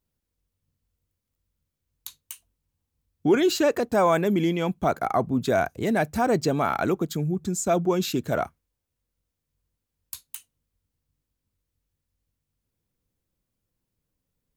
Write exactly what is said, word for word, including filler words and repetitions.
Wurin shaƙatawa na Millennium Park a Abuja yana tara jama'a a lokacin hutun sabuwar shekara.